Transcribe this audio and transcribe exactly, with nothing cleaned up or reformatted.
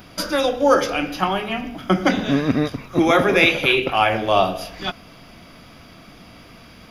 They're the worst, I'm telling you. Whoever they hate, I love.